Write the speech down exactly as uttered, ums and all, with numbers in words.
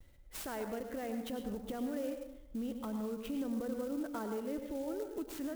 cyber क्राईमच्या धोक्यामुळे मी अनोळखी नंबरवरून आलेले फोन उचलत